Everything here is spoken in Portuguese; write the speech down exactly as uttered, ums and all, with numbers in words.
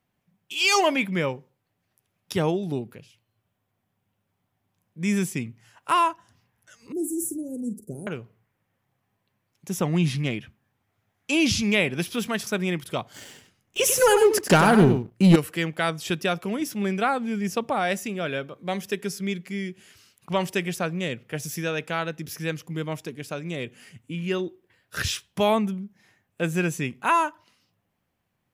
E um amigo meu, que é o Lucas, diz assim, ah, mas isso não é muito caro. Atenção, um engenheiro. Engenheiro, das pessoas que mais recebem dinheiro em Portugal. Isso, isso não é, é muito, muito caro. caro. E eu fiquei um bocado chateado com isso, melindrado, e eu disse, opá, é assim, olha, vamos ter que assumir que, que vamos ter que gastar dinheiro. Que esta cidade é cara, tipo, se quisermos comer, vamos ter que gastar dinheiro. E ele responde-me a dizer assim, ah,